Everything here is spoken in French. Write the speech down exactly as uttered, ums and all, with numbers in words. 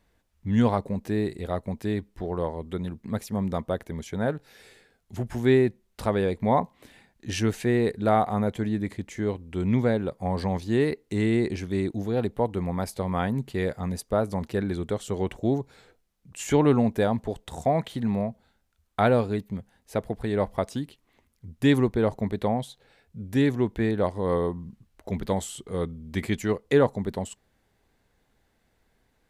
mieux raconter et raconter pour leur donner le maximum d'impact émotionnel, vous pouvez travailler avec moi. Je fais là un atelier d'écriture de nouvelles en janvier et je vais ouvrir les portes de mon mastermind, qui est un espace dans lequel les auteurs se retrouvent sur le long terme pour tranquillement, à leur rythme, s'approprier leurs pratiques, développer leurs compétences, développer leurs euh, compétences euh, d'écriture et leurs compétences